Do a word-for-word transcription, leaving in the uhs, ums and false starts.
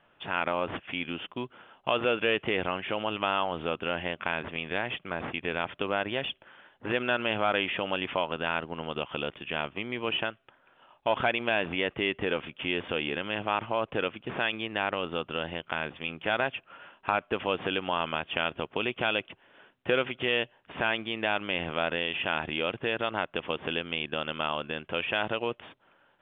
تراز فیروزکوه، آزادراه تهران شمال و آزادراه قزوین رشت مسیر رفت و برگشت. ضمناً محورهای شمالی فاقد هر گونه مداخلات جوی می باشند. آخرین وضعیت ترافیکی سایر محورها: ترافیک سنگین در آزادراه قزوین کرج حد فاصله محمدشهر تا پل کلک، ترافیک سنگین در محور شهریار تهران حد فاصله میدان معادن تا شهر قدس،